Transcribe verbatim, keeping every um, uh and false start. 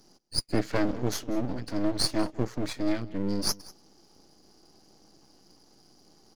Stéphane Hausmont est un ancien haut fonctionnaire du ministère.